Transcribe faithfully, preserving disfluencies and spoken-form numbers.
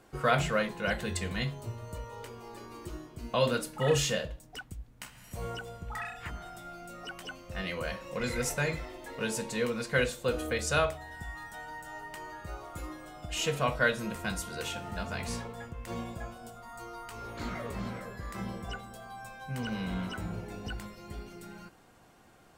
crush right directly to me? Oh, that's bullshit. Anyway, what is this thing? What does it do? When this card is flipped face up, shift all cards in defense position. No thanks. Hmm.